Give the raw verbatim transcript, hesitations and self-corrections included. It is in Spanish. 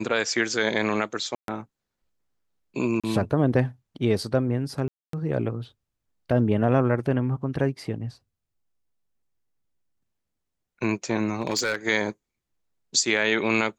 contradecirse en una persona. Mm, Exactamente. Y eso también sale de los diálogos. También al hablar tenemos contradicciones. entiendo. O sea que si hay una